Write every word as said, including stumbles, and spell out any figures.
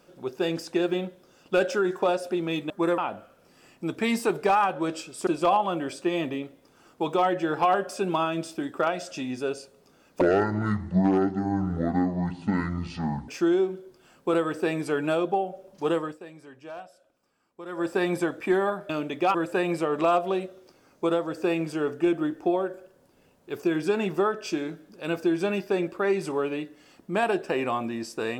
with thanksgiving. Let your requests be made known to God. And the peace of God, which surpasses all understanding, will guard your hearts and minds through Christ Jesus. Finally, brethren, whatever things are true, whatever things are noble, whatever things are just, whatever things are pure, known to God, whatever things are lovely, whatever things are of good report, if there's any virtue, and if there's anything praiseworthy, meditate on these things.